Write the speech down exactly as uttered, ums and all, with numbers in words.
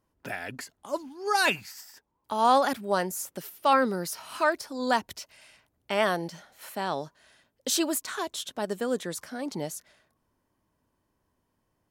bags of rice. All at once the farmer's heart leapt and fell. She was touched by the villager's kindness,